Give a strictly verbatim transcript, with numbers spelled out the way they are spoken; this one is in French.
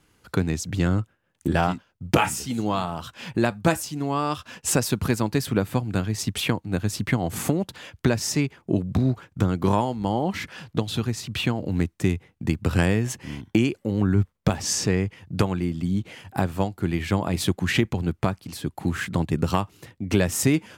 connaissent bien la bassinoire. La bassinoire, ça se présentait sous la forme d'un récipient, d'un récipient en fonte placé au bout d'un grand manche. Dans ce récipient, on mettait des braises mmh. et on le passait dans les lits avant que les gens aillent se coucher pour ne pas qu'ils se couchent dans des draps glacés.